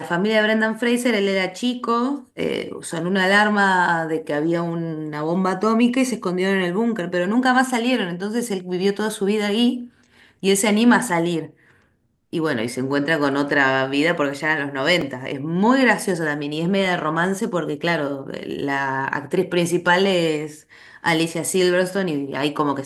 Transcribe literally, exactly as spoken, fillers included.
familia de Brendan Fraser, él era chico, eh, usó una alarma de que había una bomba atómica y se escondieron en el búnker, pero nunca más salieron, entonces él vivió toda su vida ahí y él se anima a salir. Y bueno, y se encuentra con otra vida porque ya eran los noventa. Es muy graciosa también y es media de romance porque, claro, la actriz principal es Alicia Silverstone y ahí como que